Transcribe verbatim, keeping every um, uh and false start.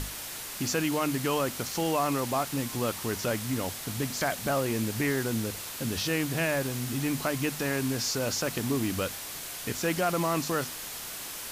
He said he wanted to go like the full-on Robotnik look, where it's like, you know, the big fat belly and the beard and the and the shaved head, and he didn't quite get there in this uh, second movie. But if they got him on for a